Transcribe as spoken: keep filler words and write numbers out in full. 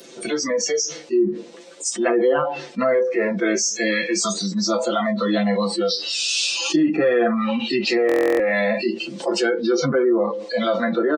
tres meses y la idea no es que entres eh, esos tres meses a hacer la mentoría de negocios y que, y que, y que porque yo siempre digo, en las mentorías